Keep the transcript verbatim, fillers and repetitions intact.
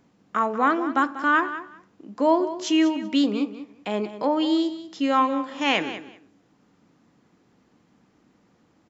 Awang Bakar, Goh Qiu Bin, and Oei Tiong Ham.